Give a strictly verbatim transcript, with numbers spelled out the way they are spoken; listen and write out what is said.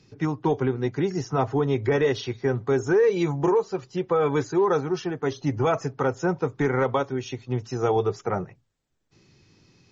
наступил топливный кризис на фоне горящих эн пэ зэ, и вбросов типа вэ эс о разрушили почти двадцать процентов перерабатывающих нефтезаводов страны.